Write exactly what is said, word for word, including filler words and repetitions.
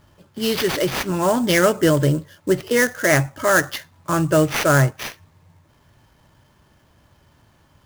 uses a small, narrow building with aircraft parked on both sides.